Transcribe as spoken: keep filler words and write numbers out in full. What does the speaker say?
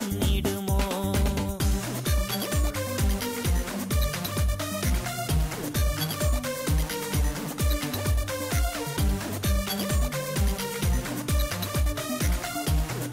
തന്നിടുമോ?